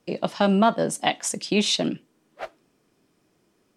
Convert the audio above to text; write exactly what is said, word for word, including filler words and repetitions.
of her mother's execution.